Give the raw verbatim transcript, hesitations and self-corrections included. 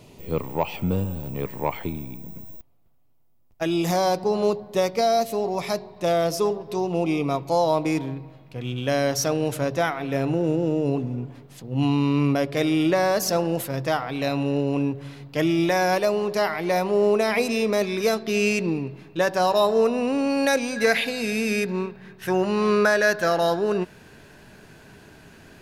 الرحمن الرحيم. ألهاكم التكاثر حتى زرتم المقابر كلا سوف تعلمون ثم كلا سوف تعلمون كلا لو تعلمون علم اليقين لترون الجحيم ثم لترون